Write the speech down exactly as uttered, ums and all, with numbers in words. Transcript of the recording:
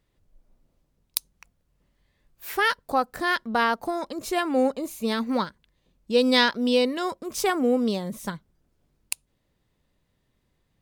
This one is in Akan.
Fa kɔka baako nkyɛmu nsia ho a, yenya mmienu nkyɛmu mmiɛnsa.